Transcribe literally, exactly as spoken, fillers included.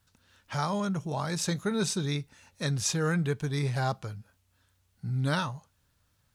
How and why synchronicity and serendipity happen. Now,